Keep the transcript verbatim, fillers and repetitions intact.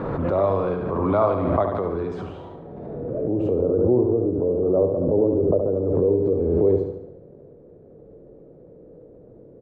Dado de, por un lado, el impacto de sus usos de recursos y por otro lado tampoco qué pasa con los productos después